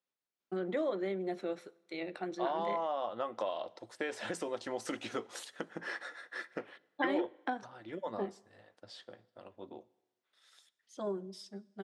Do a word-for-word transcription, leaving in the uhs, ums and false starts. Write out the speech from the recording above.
あの寮でみんな過ごすっていう感じなんで。ああ、なんか特定されそうな気もするけどはい、寮、あ、あ、寮なんはい。ですね。確かに。なるほど。そうなんですよ。